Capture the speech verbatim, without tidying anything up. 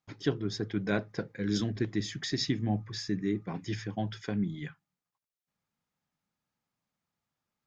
À partir de cette date, elles ont été successivement possédées par différentes familles.